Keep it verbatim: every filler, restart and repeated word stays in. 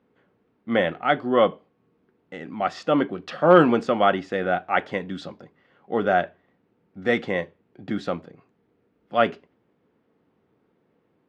Man, I grew up and my stomach would turn when somebody say that I can't do something or that they can't do something. Like,